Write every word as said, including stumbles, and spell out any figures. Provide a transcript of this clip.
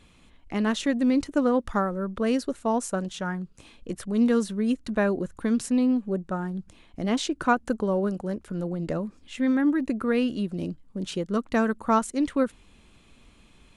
and ushered them into the little parlor, ablaze with fall sunshine, its windows wreathed about with crimsoning woodbine. And as she caught the glow and glint from the window, she remembered the grey evening when she had looked out across into her